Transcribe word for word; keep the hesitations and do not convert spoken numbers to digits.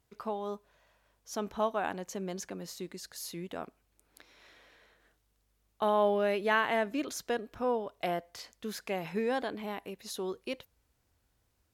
kåret som pårørende til mennesker med psykisk sygdom. Og jeg er vildt spændt på, at du skal høre den her episode et.